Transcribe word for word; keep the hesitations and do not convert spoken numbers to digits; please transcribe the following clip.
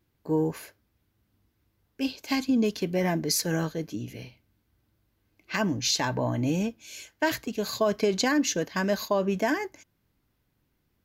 گفت بهترینه که برم به سراغ دیوه. همون شبانه وقتی که خاطر جمع شد همه خوابیدن،